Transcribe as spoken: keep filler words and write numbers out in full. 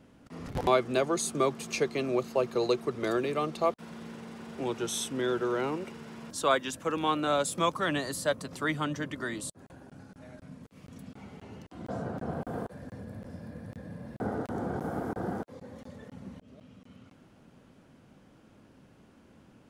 I've never smoked chicken with like a liquid marinade on top. We'll just smear it around. So I just put them on the smoker and it is set to three hundred degrees.